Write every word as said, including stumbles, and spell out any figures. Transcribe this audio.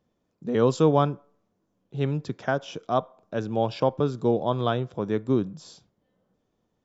they also want him to catch up as more shoppers go online for their goods